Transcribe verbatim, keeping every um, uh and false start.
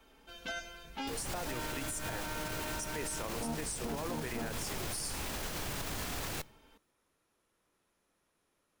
Lo stadio Fritz End spesso ha lo stesso ruolo per i Red Zeus.